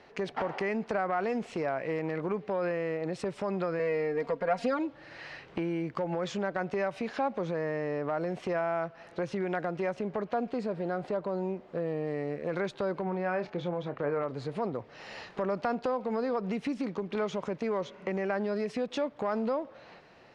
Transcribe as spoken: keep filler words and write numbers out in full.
que es porque entra Valencia en el grupo, de, en ese fondo de, de cooperación, y como es una cantidad fija, pues eh, Valencia recibe una cantidad importante y se financia con eh, el resto de comunidades que somos acreedoras de ese fondo. Por lo tanto, como digo, difícil cumplir los objetivos en el año dieciocho cuando